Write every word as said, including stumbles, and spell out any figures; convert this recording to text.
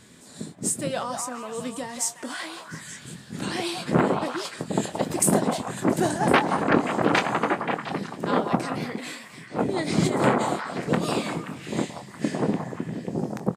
Stay awesome. I love you guys. Bye. Bye. Bye. Epic stuff. Bye. Oh, that kind of hurt.